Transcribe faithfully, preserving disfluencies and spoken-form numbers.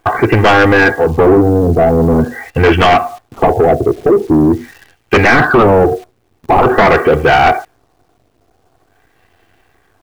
toxic environment or bullying environment, and there's not psychological safety, the natural byproduct of that